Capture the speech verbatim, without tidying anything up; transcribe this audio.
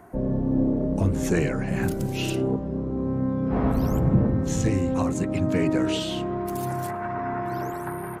on their hands. They are the invaders.